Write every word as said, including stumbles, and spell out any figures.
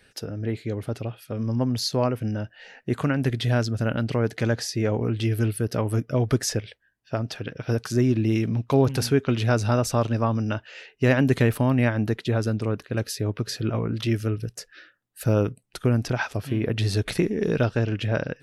أمريكي قبل فترة، فمن ضمن السوالف إنه يكون عندك جهاز مثلا أندرويد جالاكسي أو ال جي فيلفت أو أو بيكسل، فهمت؟ فذاك زي اللي من قوة تسويق الجهاز هذا صار نظام إنه يا عندك آيفون يا عندك جهاز أندرويد جالاكسي أو بيكسل أو ال جي فيلفت، فتكون أنت لحظة في أجهزة كثيرة غير الجهاز